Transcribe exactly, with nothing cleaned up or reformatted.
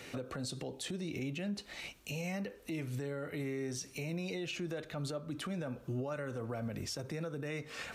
the principal to the agent, and if there is any issue that comes up between them, what are the remedies? At the end of the day,